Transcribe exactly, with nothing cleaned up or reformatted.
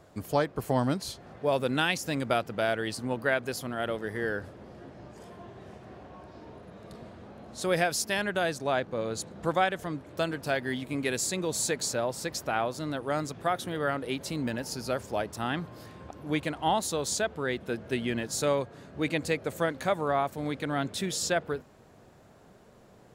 And flight performance. Well, the nice thing about the batteries, and we'll grab this one right over here. So we have standardized LiPos. Provided from Thunder Tiger, you can get a single six cell, six thousand, that runs approximately around eighteen minutes is our flight time. We can also separate the, the units, so we can take the front cover off and we can run two separate